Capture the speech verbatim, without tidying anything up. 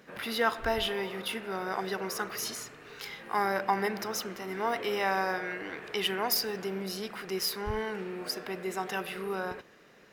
Plusieurs pages YouTube, euh, environ cinq ou six, en, en même temps, simultanément. Et, euh, et je lance des musiques ou des sons, ou ça peut être des interviews... Euh,